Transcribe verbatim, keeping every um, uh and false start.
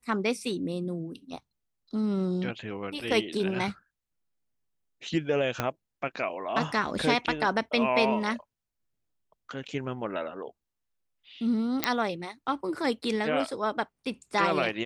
ทำได้สี่เมนูอย่างเงี้ยอืมก็ถือว่าพี่ดีเคยกินไหมนะกินอะไรครับปลาเก๋าเหรอปลาเก๋าใช่ปเคยกินลาเก๋าแบบเอ๋อป็นๆนะเคยกินมาหมดแล้วล่ะลูกอืมอร่อยไหมอ๋อเพิ่งเคยกินแล้วก็รู้สึกว่าแบบติดใจอ่ะก็อร่อยดี